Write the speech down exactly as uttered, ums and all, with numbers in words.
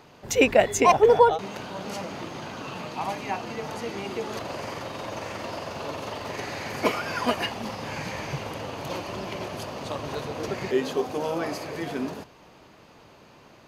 ঠিক আছে। এই সত্যভামা ইনস্টিটিউশন